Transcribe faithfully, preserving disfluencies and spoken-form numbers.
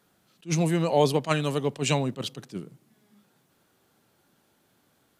Tu już mówimy o złapaniu nowego poziomu i perspektywy.